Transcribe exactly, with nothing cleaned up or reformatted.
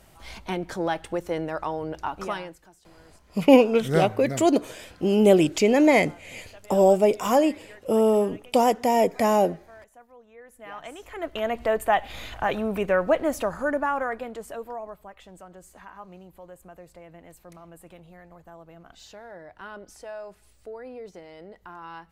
and collect within their own uh, clients, yeah. customers. Jako je čudno. Ne liči na mene. Ovaj, ali uh, ta, ta, ta... Now, any kind of anecdotes that uh, you've either witnessed or heard about, or again, just overall reflections on just how meaningful this Mother's Day event is for mamas again here in North Alabama? Sure. Um, so four years in, uh,